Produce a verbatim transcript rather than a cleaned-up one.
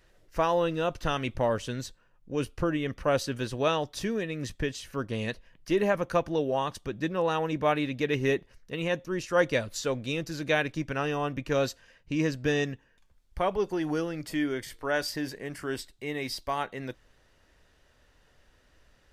Following up, Tommy Parsons was pretty impressive as well. Two innings pitched for Gant. Did have a couple of walks, but didn't allow anybody to get a hit, and he had three strikeouts. So Gant is a guy to keep an eye on because he has been publicly willing to express his interest in a spot in the